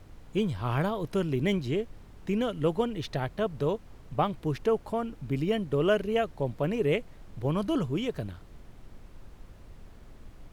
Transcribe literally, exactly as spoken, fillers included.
ᱤᱧ ᱦᱟᱦᱟᱲᱟ ᱩᱛᱟᱹᱨ ᱞᱤᱱᱟᱹᱧ ᱡᱮ ᱛᱤᱱᱟᱹᱜ ᱞᱚᱜᱚᱱ ᱥᱴᱟᱨᱴᱟᱯ ᱫᱚ ᱵᱟᱝ ᱯᱩᱥᱴᱟᱹᱣ ᱠᱷᱚᱱ ᱵᱤᱞᱤᱭᱚᱱ ᱰᱚᱞᱟᱨ ᱨᱮᱭᱟᱜ ᱠᱳᱢᱯᱟᱱᱤ ᱨᱮ ᱵᱚᱱᱚᱫᱚᱞ ᱦᱩᱭ ᱟᱠᱟᱱᱟ ᱾